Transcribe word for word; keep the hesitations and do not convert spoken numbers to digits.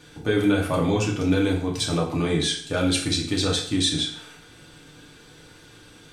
Πρέπει να εφαρμόσει τον έλεγχο της αναπνοής και άλλες φυσικές ασκήσεις